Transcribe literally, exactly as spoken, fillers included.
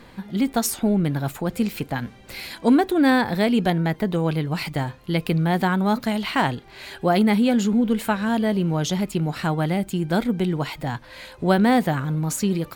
لتصحوا من غفوة الفتن. أمتنا غالبا ما تدعو للوحدة، لكن ماذا عن واقع الحال؟ وأين هي الجهود الفعالة لمواجهة محاولات ضرب الوحدة؟ وماذا عن مصير